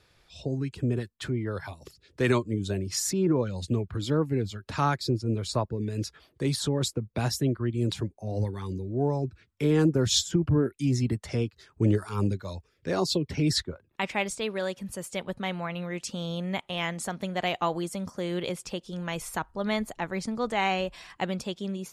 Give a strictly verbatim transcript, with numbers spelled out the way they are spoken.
wholly committed to your health. They don't use any seed oils, no preservatives or toxins in their supplements. They source the best ingredients from all around the world, and they're super easy to take when you're on the go. They also taste good. I try to stay really consistent with my morning routine, and something that I always include is taking my supplements every single day. I've been taking these